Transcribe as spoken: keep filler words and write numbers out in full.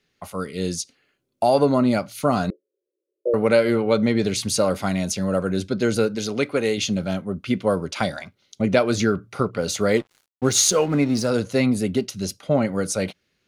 offer is all the money up front, or whatever, well, maybe there's some seller financing or whatever it is, but there's a there's a liquidation event where people are retiring. Like that was your purpose, right? Where so many of these other things that get to this point where it's like,